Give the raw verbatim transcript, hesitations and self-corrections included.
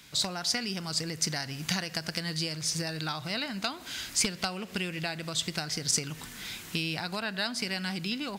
solar cell e hemos eletricidade e tarek kata energia eletricidade lá ela então ser tauluk prioridade do hospital ser seluk e agora dan sirena hidili o